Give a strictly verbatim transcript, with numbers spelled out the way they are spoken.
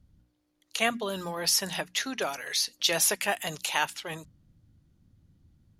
Campbell and Morrison have two daughters, Jessica and Kathryn.